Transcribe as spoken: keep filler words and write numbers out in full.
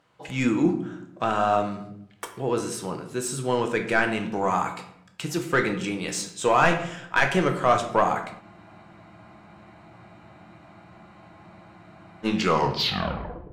you. Um, what was this one? This is one with a guy named Brock. Kid's a friggin' genius. So I, I came across Brock. Johnson.